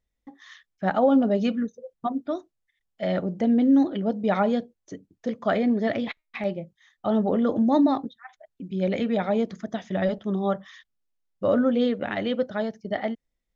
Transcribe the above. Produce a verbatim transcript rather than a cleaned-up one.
فأول ما باجيب له صورة مامته آه، قدام منه، الواد بيعيط تلقائيا من غير أي حاجة. أول ما بقول له ماما مش عارفة، بيلاقيه بيعيط وفتح في العياط ونهار. بقول له ليه بقى- ليه بتعيط كده؟ قال